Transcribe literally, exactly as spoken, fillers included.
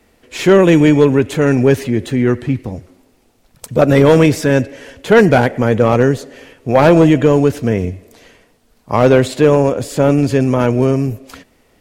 Surely we will return with you to your people. But Naomi said, Turn back, my daughters. Why will you go with me? Are there still sons in my womb?